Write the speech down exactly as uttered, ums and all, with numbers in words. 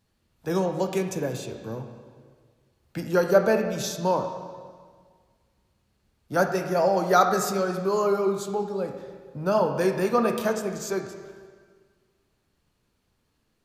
They're going to look into that shit, bro. Y'all better be smart. Y'all think, oh, y'all been seeing all these, oh, yo, smoking like, no, they they going to catch niggas.